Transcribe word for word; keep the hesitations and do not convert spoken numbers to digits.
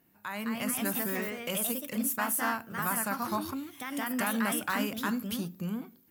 Ein Esslöffel Essig ins Wasser, Wasser kochen, dann das Ei anpieken.